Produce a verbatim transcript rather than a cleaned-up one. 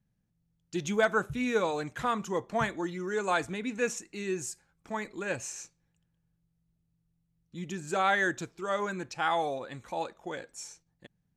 Did you ever feel and come to a point where you realize maybe this is pointless? You desire to throw in the towel and call it quits.